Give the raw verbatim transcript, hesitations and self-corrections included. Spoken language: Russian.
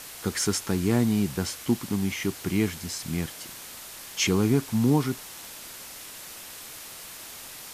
как состоянии, доступном еще прежде смерти. Человек может